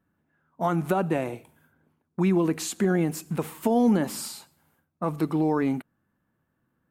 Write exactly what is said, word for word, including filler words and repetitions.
On the day, we will experience the fullness of the glory.